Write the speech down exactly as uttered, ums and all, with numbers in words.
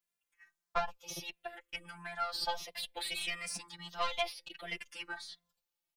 Participa en numerosas exposiciones individuales y colectivas.